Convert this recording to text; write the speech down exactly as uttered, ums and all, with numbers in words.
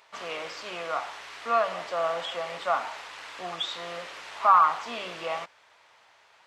节细软，润则旋转。五十，法纪严。